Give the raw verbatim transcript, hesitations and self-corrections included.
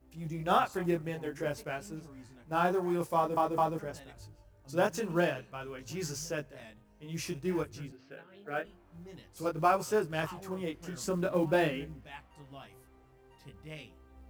If you do not forgive men their trespasses, neither will your Father Father Father trespasses. So that's in red, by the way. Jesus said that. And you should do what Jesus said, right? So what the Bible says, Matthew twenty-eight, teach them to obey.